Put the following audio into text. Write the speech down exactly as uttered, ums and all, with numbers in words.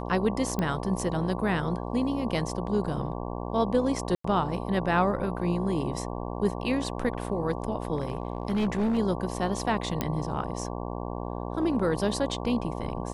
I would dismount and sit on the ground, leaning against a blue gum, while Billy stood by in a bower of green leaves, with ears pricked forward thoughtfully and a dreamy look of satisfaction in his eyes. Hummingbirds are such dainty things.